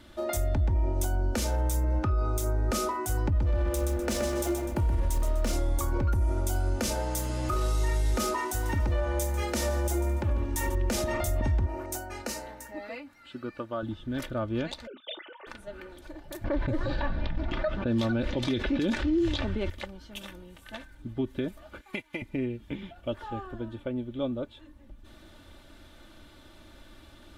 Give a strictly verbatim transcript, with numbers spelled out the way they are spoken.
Przygotowaliśmy prawie. Tutaj mamy obiekty. Obiekty niesiemy na miejsce. Buty. Patrzcie, jak to będzie fajnie wyglądać.